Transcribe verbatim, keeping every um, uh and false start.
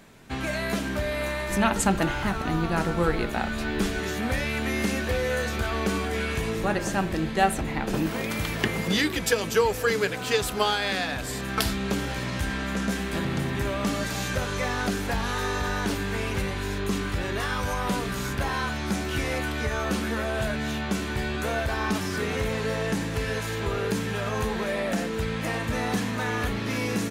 It's not something happening you gotta worry about. What if something doesn't happen? You can tell Joel Freeman to kiss my ass.